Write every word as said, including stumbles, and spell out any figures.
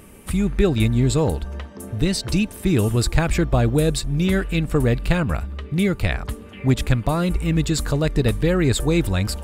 few billion years old. This deep field was captured by Webb's near-infrared camera, NIRCam, which combined images collected at various wavelengths